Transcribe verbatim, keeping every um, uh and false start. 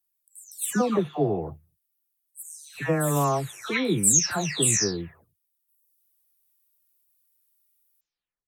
Number four. There are three passengers.